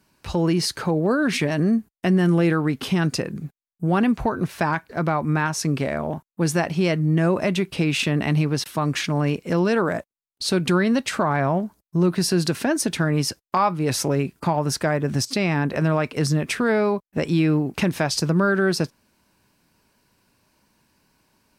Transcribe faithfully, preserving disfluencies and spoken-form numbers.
police coercion and then later recanted. One important fact about Massengale was that he had no education and he was functionally illiterate. So during the trial, Lucas's defense attorneys obviously call this guy to the stand and they're like, isn't it true that you confessed to the murders?